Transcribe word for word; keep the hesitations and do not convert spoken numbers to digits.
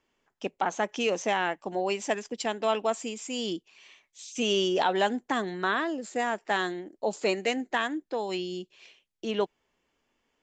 ¿Qué pasa aquí? O sea, ¿cómo voy a estar escuchando algo así si, si hablan tan mal, o sea, tan, ofenden tanto y, y lo